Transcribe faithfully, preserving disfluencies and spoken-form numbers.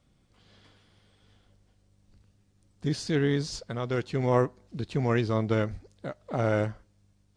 This series, another tumor, the tumor is on the uh, uh,